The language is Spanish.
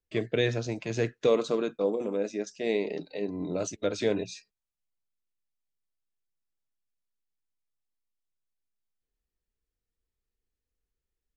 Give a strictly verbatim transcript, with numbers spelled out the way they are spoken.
¿Qué empresas? ¿En qué sector sobre todo? Bueno, me decías que en, en las inversiones.